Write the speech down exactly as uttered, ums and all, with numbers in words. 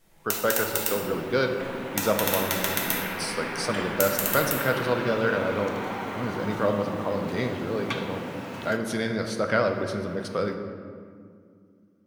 Prospectus is still really good. He's up among it's like some of the best defensive catches altogether, and I don't, I don't have any problem with him calling games, really. I, don't, I haven't seen anything that stuck out. Everybody seems a mixed bag.